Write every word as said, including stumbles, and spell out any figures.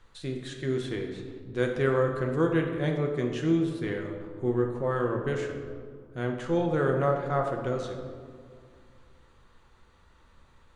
The excuse is that there are converted Anglican Jews there who require a bishop. I am told there are not half a dozen.